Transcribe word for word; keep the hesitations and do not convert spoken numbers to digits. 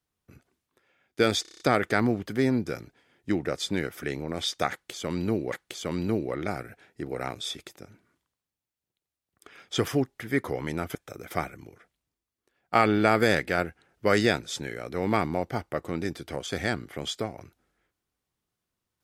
Den starka motvinden gjorde att snöflingorna stack som nåk, som nålar i våra ansikten. Så fort vi kom innanför farmor. Alla vägar var igensnöade och mamma och pappa kunde inte ta sig hem från stan.